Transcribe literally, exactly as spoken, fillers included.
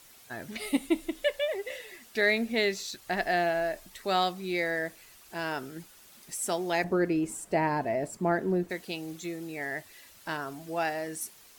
Um, during his uh, twelve-year um, celebrity status, Martin Luther King Junior Um, was